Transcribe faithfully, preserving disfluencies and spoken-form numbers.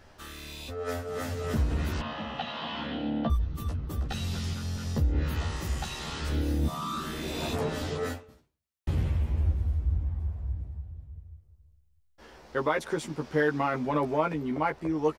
Everybody, it's Chris from Prepared Mind one oh one, and you might be looking